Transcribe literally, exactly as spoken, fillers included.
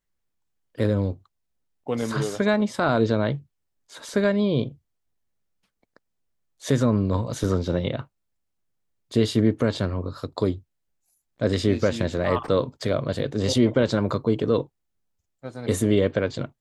え、でも、ごねん無料だ。さすがにさ、あれじゃないさすがに、セゾンの、セゾンじゃないや。ジェーシービー プラチナの方がかっこいい。あ、ジェーシービー プラチナじゃない。えっと、違う、間違えた。ジェーシービー プラチナもかっこいいけど、エスビーアイ プラチナ。